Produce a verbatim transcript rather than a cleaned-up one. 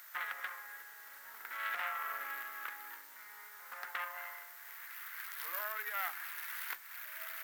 Gloria.